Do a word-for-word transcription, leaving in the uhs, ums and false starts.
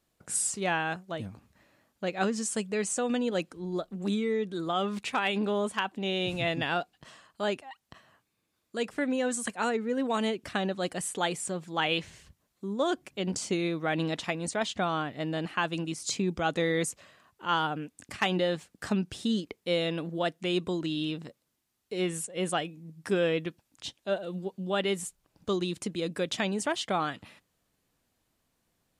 Yeah, like, yeah. like I was just like, there's so many like l- weird love triangles happening, and uh, like, like for me, I was just like, oh, I really wanted kind of like a slice of life look into running a Chinese restaurant, and then having these two brothers um, kind of compete in what they believe is is like good, uh, w- what is believed to be a good Chinese restaurant.